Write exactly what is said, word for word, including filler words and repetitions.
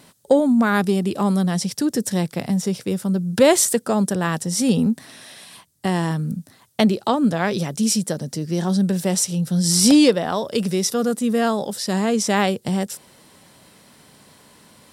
om maar weer die ander naar zich toe te trekken en zich weer van de beste kant te laten zien. Um, en die ander, ja, die ziet dat natuurlijk weer als een bevestiging van, zie je wel, ik wist wel dat hij wel of zij zei het.